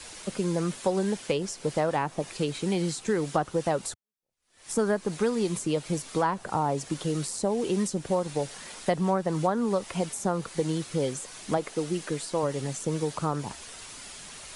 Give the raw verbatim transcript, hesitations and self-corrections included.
looking them full in the face without affectation, it is true, but without scruple, so that the brilliancy of his black eyes became so insupportable that more than one look had sunk beneath his, like the weaker sword in a single combat.